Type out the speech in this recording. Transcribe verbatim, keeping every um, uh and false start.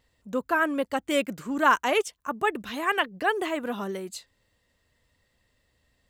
दोकानमे कतेक धूरा अछि आ बड्ड भयानक गन्ध आबि रहल अछि।